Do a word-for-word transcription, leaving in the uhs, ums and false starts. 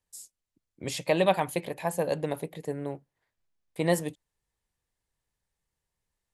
مش هكلمك عن فكرة حسد قد ما فكرة انه في ناس